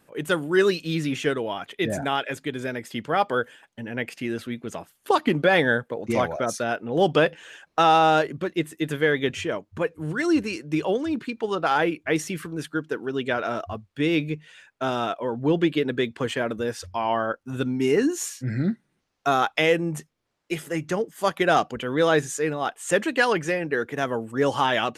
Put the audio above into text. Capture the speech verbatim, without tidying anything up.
It's a really easy show to watch. It's yeah. not as good as N X T proper, and N X T this week was a fucking banger, but we'll yeah, talk about that in a little bit. Uh, but it's it's a very good show. But really, the the only people that I, I see from this group that really got a, a big uh, or will be getting a big push out of this are The Miz. Mm-hmm. Uh, and if they don't fuck it up, which I realize is saying a lot, Cedric Alexander could have a real high up